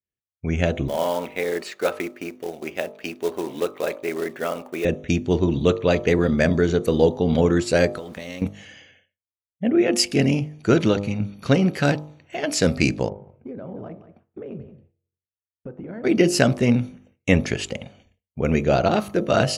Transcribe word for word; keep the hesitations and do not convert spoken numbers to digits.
We had long-haired, scruffy people. We had people who looked like they were drunk. We had people who looked like they were members of the local motorcycle gang. And we had skinny, good-looking, clean-cut, handsome people, you know, like me. But the Army did something interesting. When we got off the bus,